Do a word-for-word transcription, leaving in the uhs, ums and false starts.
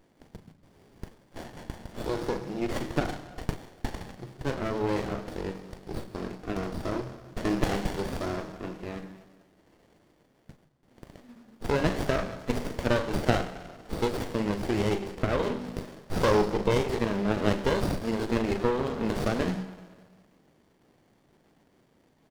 That's it. You can cut, cut all the way up to this point, and also, and down to the cloud from here. So the next step is to cut out this top. So this is going to create problems. So the base is going to mount like this, and there's going to be a hole in the center.